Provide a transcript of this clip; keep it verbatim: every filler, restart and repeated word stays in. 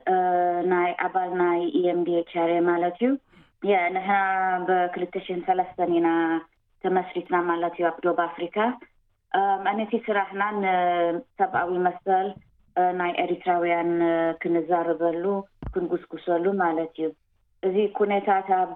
ናይ ኣባል ናይ ኢኤምዲኤችአር ማለት እዩ ያ ነህና በክልተ ሺህ ሰላሳ ና ተመስሪትና ማለት እዩ አብዶ በአፍሪካ አነቲ ስራህና ሰብአዊ መሰል ናይ ኤሪትራውያን ክንዛረበሉ ክንጉስጉሰሉ ማለት እዩ እዚ ኩነታት